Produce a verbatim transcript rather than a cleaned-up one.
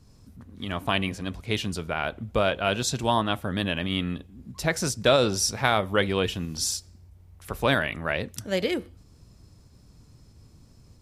you know, findings and implications of that. But uh, just to dwell on that for a minute, I mean, Texas does have regulations for flaring, right? They do.